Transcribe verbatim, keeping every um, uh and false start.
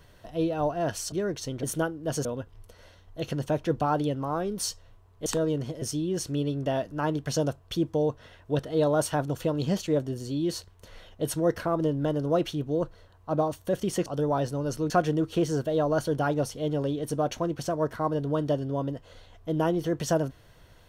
A L S, Gear syndrome, it's not necessary. It can affect your body and mind. It's a family disease, meaning that ninety percent of people with A L S have no family history of the disease. It's more common in men and white people. About fifty-six, otherwise known as two hundred new cases of A L S are diagnosed annually. It's about twenty percent more common in men than in women, and ninety-three percent of